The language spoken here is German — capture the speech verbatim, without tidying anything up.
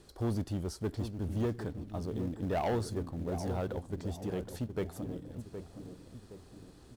Positives wirklich bewirken, also in, in der Auswirkung, weil sie halt auch wirklich direkt Feedback von ihnen.